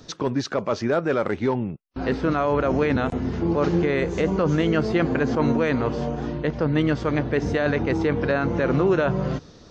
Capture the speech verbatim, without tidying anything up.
con discapacidad de la región. Es una obra buena porque estos niños siempre son buenos, estos niños son especiales que siempre dan ternura.